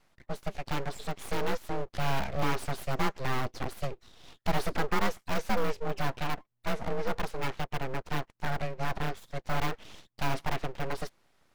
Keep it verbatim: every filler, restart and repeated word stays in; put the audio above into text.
justificando sus acciones sin que la sociedad lo ha hecho así. Pero si comparas ese mismo Joker, es el mismo personaje, pero en otro actor y de otra escritora, que es, por ejemplo, no sé